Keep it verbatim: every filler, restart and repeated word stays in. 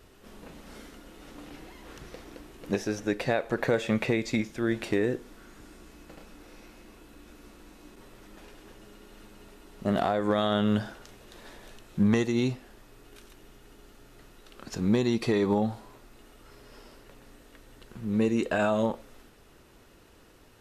This is the Cat Percussion K T three kit. And I run MIDI with a MIDI cable, MIDI out,